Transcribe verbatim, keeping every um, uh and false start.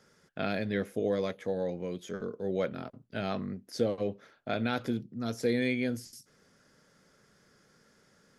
uh, and therefore electoral votes or or whatnot. Um, so uh, not to not say anything against